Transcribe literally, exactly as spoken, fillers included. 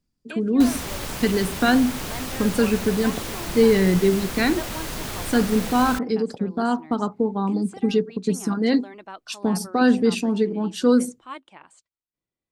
Toulouse, près de l'Espagne. Comme ça, je peux bien profiter euh, des week-ends. Ça d'une part, et d'autre part, par rapport à mon projet professionnel, je pense pas que je vais changer grand-chose